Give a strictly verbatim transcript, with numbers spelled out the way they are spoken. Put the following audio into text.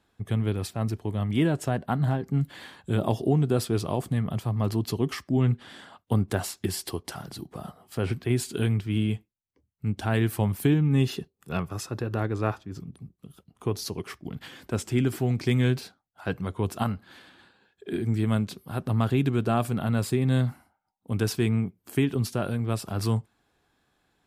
Dann können wir das Fernsehprogramm jederzeit anhalten, äh, auch ohne dass wir es aufnehmen, einfach mal so zurückspulen. Und das ist total super. Verstehst irgendwie einen Teil vom Film nicht. Was hat er da gesagt? Wie so, kurz zurückspulen. Das Telefon klingelt, halten wir kurz an. Irgendjemand hat nochmal Redebedarf in einer Szene und deswegen fehlt uns da irgendwas. Also